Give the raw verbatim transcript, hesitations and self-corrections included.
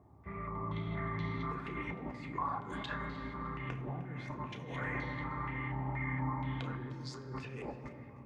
The feelings you hurt, the wonders of joy, but it is the tape.